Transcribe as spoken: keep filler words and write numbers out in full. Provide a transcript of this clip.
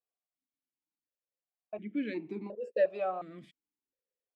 Ah du coup, j'allais te demander si tu avais un